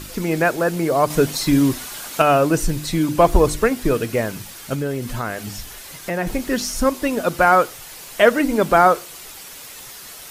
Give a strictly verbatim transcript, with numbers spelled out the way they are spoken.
to me, and that led me also to uh, listen to Buffalo Springfield again a million times. And I think there's something about everything about